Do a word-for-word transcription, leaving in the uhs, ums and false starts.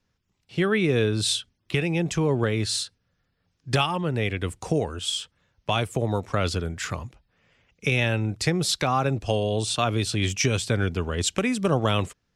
Here he is getting into a race dominated, of course, by former President Trump. And Tim Scott in polls, obviously, has just entered the race, but he's been around